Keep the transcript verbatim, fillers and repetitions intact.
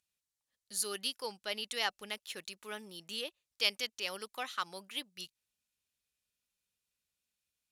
যদি কোম্পানীটোৱে আপোনাক ক্ষতিপূৰণ নিদিয়ে তেন্তে তেওঁলোকৰ সামগ্ৰী বিক্ৰী